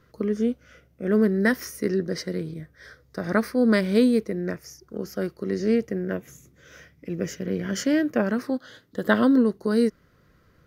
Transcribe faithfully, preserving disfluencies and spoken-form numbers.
سايكولوجي علوم النفس البشرية، تعرفوا ماهية النفس وسيكولوجية النفس البشرية عشان تعرفوا تتعاملوا كويس